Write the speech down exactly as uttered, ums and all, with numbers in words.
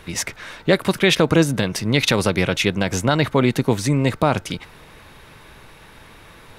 Jak podkreślał prezydent, nie chciał zabierać jednak znanych polityków z innych partii.